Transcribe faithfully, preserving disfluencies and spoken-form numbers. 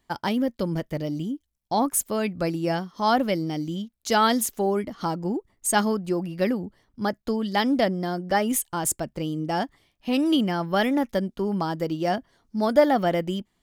ಐವತ್ತೊಂಬತ್ತರಲ್ಲಿ Oxford ಬಳಿಯ ಹಾರ್ವೆಲ್‌ನಲ್ಲಿ Charles Ford ಹಾಗೂ ಸಹೋದ್ಯೋಗಿಗಳು ಮತ್ತು ಲಂಡನ್‌ನ ಗೈಸ್ ಆಸ್ಪತ್ರೆಯಿಂದ ಹೆಣ್ಣಿನ ವರ್ಣತಂತು ಮಾದರಿಯ ಮೊದಲ ವರದಿ